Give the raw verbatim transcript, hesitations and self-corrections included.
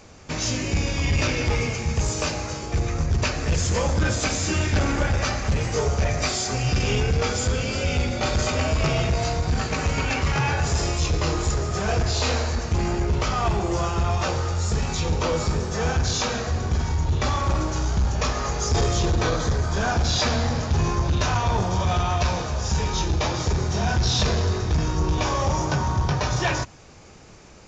Smoke us a cigarette and go back to sleep, sleep, sleep. Sensual seduction, oh wow. Sensual seduction, oh. Sensual seduction, oh wow. Sensual seduction, oh.